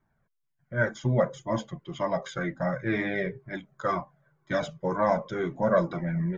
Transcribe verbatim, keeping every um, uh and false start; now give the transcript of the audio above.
Üheks uueks vastutusalaks sai ka E E L K diasporaatöö korraldamine,